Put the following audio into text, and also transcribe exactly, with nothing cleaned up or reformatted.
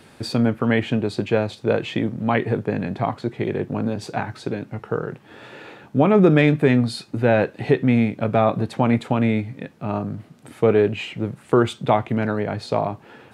Some information to suggest that she might have been intoxicated when this accident occurred. One of the main things that hit me about the twenty twenty um, footage, the first documentary I saw,